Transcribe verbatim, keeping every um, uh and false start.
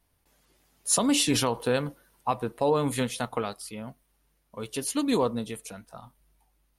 "Co myślisz o tym, aby Połę wziąć na kolację? Ojciec lubi ładne dziewczęta."